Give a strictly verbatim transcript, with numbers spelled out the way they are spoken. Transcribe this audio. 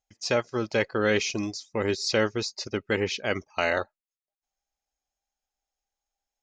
He received several decorations for his service to the British Empire.